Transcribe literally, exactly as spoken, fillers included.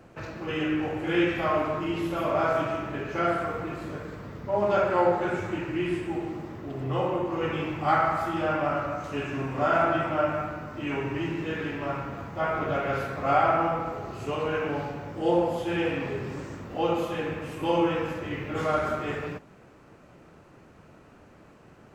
Pokryta, odpisał, različite časopise, pa onda kao krški biskup u mnogobrojnim akcijama među mladima i obiteljima, tako da ga s pravom zovemo ocem, ocem slovenske i hrvatske